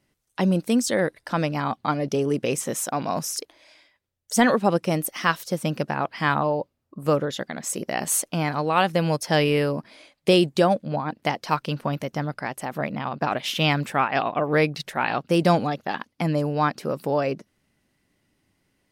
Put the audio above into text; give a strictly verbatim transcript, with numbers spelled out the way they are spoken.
I mean, things are coming out on a daily basis almost. Senate Republicans have to think about how voters are going to see this. And a lot of them will tell you they don't want that talking point that Democrats have right now about a sham trial, a rigged trial. They don't like that, and they want to avoid